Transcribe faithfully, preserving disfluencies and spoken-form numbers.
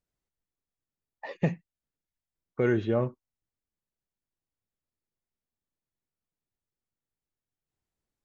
Corujão.